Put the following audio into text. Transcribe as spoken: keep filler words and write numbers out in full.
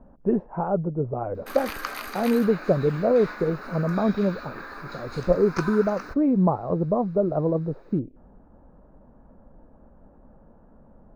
This had the desired effect, and we descended very safe on a mountain of ice, which I suppose to be about three miles above the level of the sea.